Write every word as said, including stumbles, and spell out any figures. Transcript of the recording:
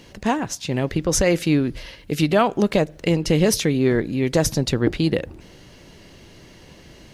the past. You know, people say if you if you don't look at into history, you're you're destined to repeat it.